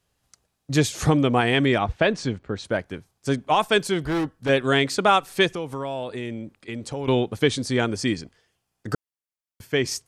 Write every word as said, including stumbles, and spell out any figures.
just from the Miami offensive perspective. It's an offensive group that ranks about fifth overall in, in total efficiency on the season. The Grizzlies faced